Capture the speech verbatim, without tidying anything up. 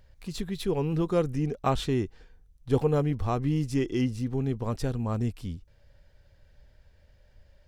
কিছু কিছু অন্ধকার দিন আসে যখন আমি ভাবি যে এই জীবনে বাঁচার মানে কি।